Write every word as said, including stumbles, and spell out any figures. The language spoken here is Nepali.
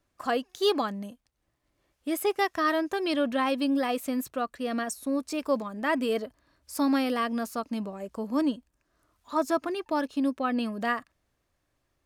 खै के भन्ने! यसैका कारण त मेरो ड्राइभिङ लाइसेन्स प्रक्रियामा सोचेको भन्दा धेर समय लाग्न सक्ने भएको हो नि। अझ पनि पर्खिनुपर्ने हुँदा...